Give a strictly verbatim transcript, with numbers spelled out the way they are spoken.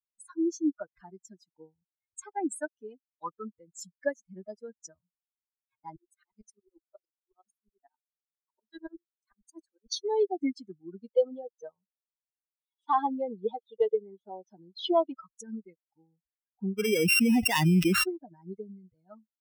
성심껏 가르쳐주고 차가 있었기에 어떤 땐 집까지 데려다 주었죠. 나는 잘해주는 오빠가 고마웠습니다. 어쩌면 장차 저의 시누이가 될지도 모르기 때문이었죠. 사 학년 이 학기가 되면서 저는 취업이 걱정이 됐고 공부를 열심히 하지 않은 게 후회가 많이 됐는데요.